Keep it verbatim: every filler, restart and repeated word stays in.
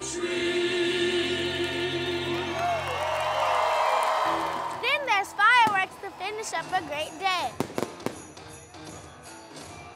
Then there's fireworks to finish up a great day.